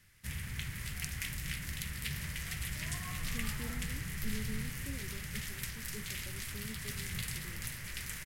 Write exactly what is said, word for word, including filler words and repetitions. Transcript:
Temporada en el oeste de Alberto Sánchez desaparecido por la naturaleza.